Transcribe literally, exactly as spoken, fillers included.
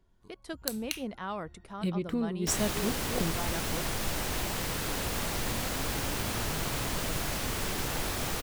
It took him maybe an hour to count all the money.